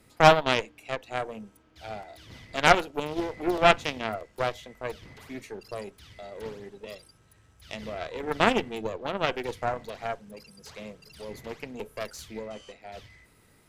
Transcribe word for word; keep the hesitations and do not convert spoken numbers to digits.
problem I kept having, uh, and I was when we were, we were watching uh, Ratchet and Clank Future played uh, earlier today, and uh, it reminded me that one of my biggest problems I had in making this game was making the effects feel like they had